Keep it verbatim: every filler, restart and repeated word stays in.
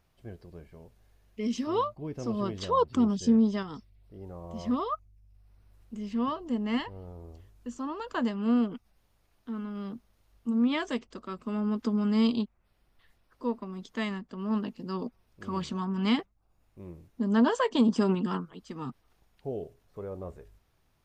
決めるってことでしょ。でしょ。すごい楽しみじゃん。そう、超楽しみじゃん。いいな。でしょでしょでね、うん、で、その中でも、あの、宮崎とか熊本もね、福岡も行きたいなって思うんだけど、鹿児島もね。うん。長崎に興味があるの、一番。ほう、それはなぜ？